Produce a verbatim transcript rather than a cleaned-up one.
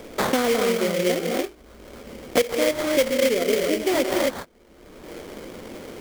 sağlandığında etraf edebiliyor. Peki